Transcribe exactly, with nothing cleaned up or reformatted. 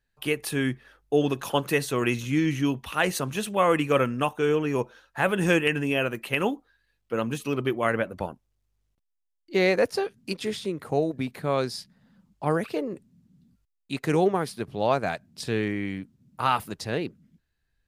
get to all the contests or at his usual pace. I'm just worried he got a knock early or haven't heard anything out of the kennel, but I'm just a little bit worried about the Bont. Yeah, that's an interesting call because I reckon you could almost apply that to half the team.